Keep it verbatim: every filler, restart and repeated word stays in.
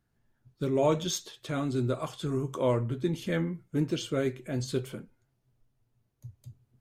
The largest towns in the Achterhoek are Doetinchem, Winterswijk and Zutphen.